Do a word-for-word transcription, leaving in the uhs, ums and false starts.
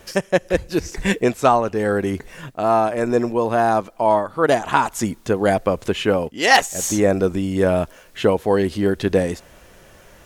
just in solidarity. Uh, and then we'll have our Hurrdat Hot Seat to wrap up the show. Yes. At the end of the uh, show for you here today.